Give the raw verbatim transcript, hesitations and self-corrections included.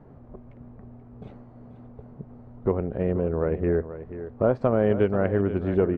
Go ahead and aim in right here. Last time I aimed in right here with the G W